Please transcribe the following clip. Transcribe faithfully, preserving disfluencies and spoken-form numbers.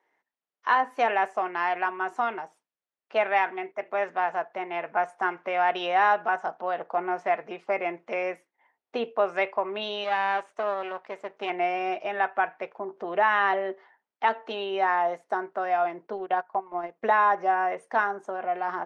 hacia la zona del Amazonas, que realmente pues vas a tener bastante variedad, vas a poder conocer diferentes tipos de comidas, todo lo que se tiene en la parte cultural, actividades tanto de aventura como de playa, descanso, de relajación.